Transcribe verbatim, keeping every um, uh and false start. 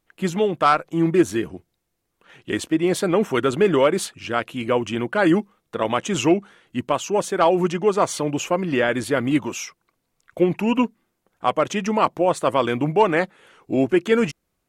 quis montar em um bezerro. E a experiência não foi das melhores, já que Galdino caiu, traumatizou e passou a ser alvo de gozação dos familiares e amigos. Contudo, a partir de uma aposta valendo um boné, o pequeno